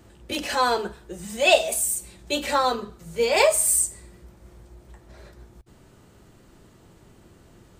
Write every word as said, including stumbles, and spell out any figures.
become this, become this?